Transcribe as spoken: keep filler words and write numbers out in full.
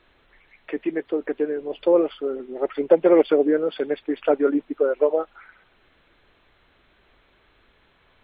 que tiene todo, que tenemos todos los, los representantes de los segovianos en este Estadio Olímpico de Roma.